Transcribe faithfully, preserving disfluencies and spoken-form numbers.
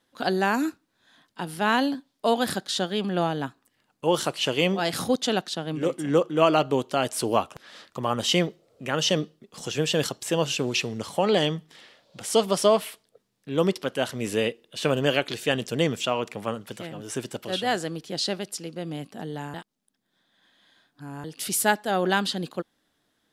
עלה, אבל אורך הקשרים לא עלה. אורך הקשרים... או האיכות של הקשרים לא, בעצם. לא, לא עלה באותה צורה. כלומר, אנשים, גם שהם חושבים שהם מחפשים משהו שהוא, שהוא נכון להם, בסוף בסוף לא מתפתח מזה. עכשיו אני אומר רק לפי הנתונים, אפשר עוד כמובן להתפתח כן. גם, זה יוסיף את הפרשנות. אתה יודע, זה מתיישב אצלי באמת על, ה... על תפיסת העולם שאני כל...